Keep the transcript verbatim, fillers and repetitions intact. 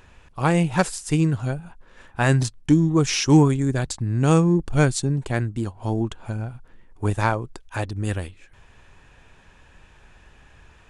I have seen her, and do assure you that no person can behold her without admiration.